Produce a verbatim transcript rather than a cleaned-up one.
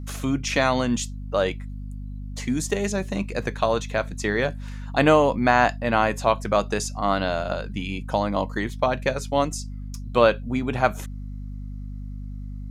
food challenge like Tuesdays, I think, at the college cafeteria. I know Matt and I talked about this on uh, the Calling All Creeps podcast once, but we would have